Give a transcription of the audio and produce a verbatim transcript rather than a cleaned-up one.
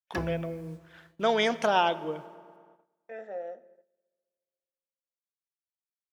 Né? Não, não entra água. Uhum.